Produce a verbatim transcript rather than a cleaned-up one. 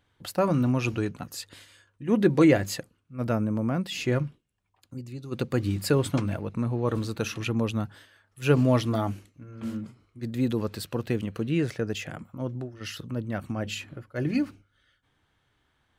обставин не може доєднатися. Люди бояться на даний момент ще відвідувати події. Це основне. От ми говоримо за те, що вже можна, вже можна відвідувати спортивні події з глядачами. Ну, от був вже на днях матч еф ка Львів.